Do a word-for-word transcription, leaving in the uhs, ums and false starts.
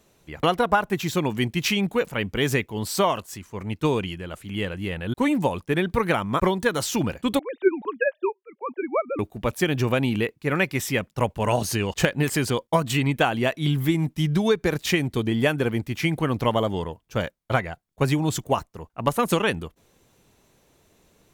Dall'altra parte ci sono venticinque fra imprese e consorzi fornitori della filiera di Enel coinvolte nel programma Pronte ad assumere. Tutto questo in un contesto per quanto riguarda l'occupazione giovanile che non è che sia troppo roseo, cioè nel senso oggi in Italia il ventidue per cento degli under venticinque non trova lavoro, cioè raga, quasi uno su quattro, abbastanza orrendo.